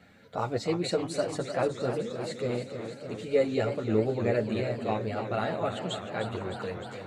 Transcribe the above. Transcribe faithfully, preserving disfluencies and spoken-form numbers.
तो आप ऐसे भी सब सब्सक्राइब कर लें। इसके देखिए यहाँ पर लोगो वगैरह दिया है, तो आप यहाँ पर आएँ और इसको सब्सक्राइब जरूर करें।